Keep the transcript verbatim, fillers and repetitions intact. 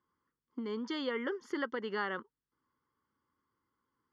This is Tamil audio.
நெஞ்சை அள்ளும் சிலப்பதிகாரம்.